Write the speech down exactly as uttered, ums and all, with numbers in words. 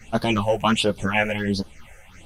like on a whole bunch of parameters.